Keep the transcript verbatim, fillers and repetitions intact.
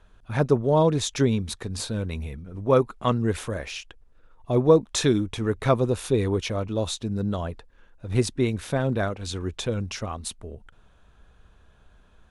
I had the wildest dreams concerning him and woke unrefreshed. I woke too to recover the fear which I had lost in the night of his being found out as a return transport.